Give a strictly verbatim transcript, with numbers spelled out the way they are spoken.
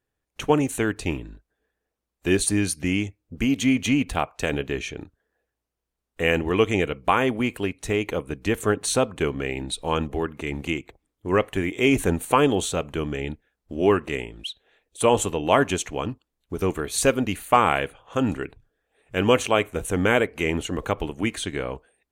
twenty thirteen. This is the B G G Top ten edition, and we're looking at a bi-weekly take of the different subdomains on BoardGameGeek. We're up to the eighth and final subdomain, War Games. It's also the largest one, with over seventy-five hundred. And much like the thematic games from a couple of weeks ago,